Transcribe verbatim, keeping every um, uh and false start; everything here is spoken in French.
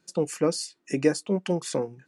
Gaston Flosse et Gaston Tong Sang.